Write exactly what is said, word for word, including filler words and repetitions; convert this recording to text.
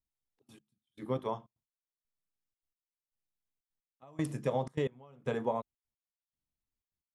Tu tu sais quoi, toi? Ah oui, t'étais rentré et moi, on est allé boire un